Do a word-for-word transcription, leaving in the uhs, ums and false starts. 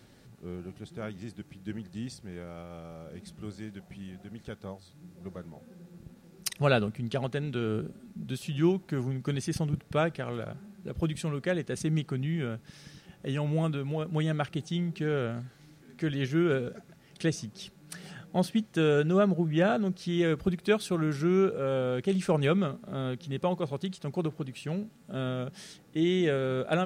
Euh, le cluster existe depuis deux mille dix, mais a explosé depuis deux mille quatorze, globalement. Voilà, donc une quarantaine de, de studios que vous ne connaissez sans doute pas, car la, la production locale est assez méconnue, euh, ayant moins de mo- moyens marketing que, que les jeux euh, classiques. Ensuite, euh, Noam Rubia, donc, qui est producteur sur le jeu euh, Californium, euh, qui n'est pas encore sorti, qui est en cours de production. Euh, et euh, Alain